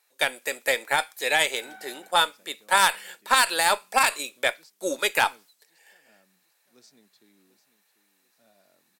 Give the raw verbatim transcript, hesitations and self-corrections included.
กันเต็มๆครับจะได้เห็นถึงความผิดพลาดพลาดแล้วพลาดอีกแบบกูไม่กลับ